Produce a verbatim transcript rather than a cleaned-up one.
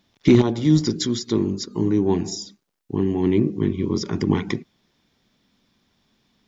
He had used the two stones only once, one morning when he was at the market.